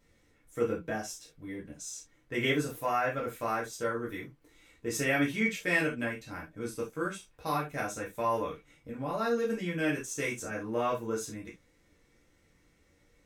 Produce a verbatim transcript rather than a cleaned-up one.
for the best weirdness. They gave us a five out of five star review. They say, I'm a huge fan of Nighttime. It was the first podcast I followed. And while I live in the United States, I love listening to